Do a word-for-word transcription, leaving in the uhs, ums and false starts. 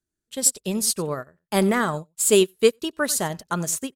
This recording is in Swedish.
just in-store. And now, save fifty percent on the Sleep